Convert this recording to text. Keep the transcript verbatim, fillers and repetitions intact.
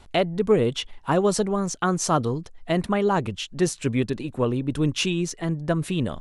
At the bridge, I was at once unsaddled and my luggage distributed equally between Chiese and Damfino.